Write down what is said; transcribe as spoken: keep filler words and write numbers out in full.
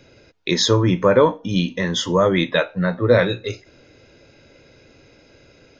Es ovíparo y en su hábitat natural es